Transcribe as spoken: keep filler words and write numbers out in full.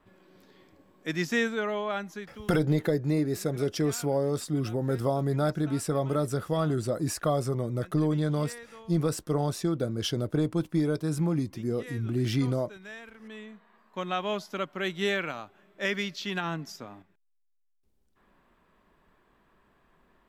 Pred nekaj dnevi sem začel svojo službo med vami. Najprej bi se vam rad zahvalil za izkazano naklonjenost in vas prosil, da me še naprej podpirate z molitvijo in bližino.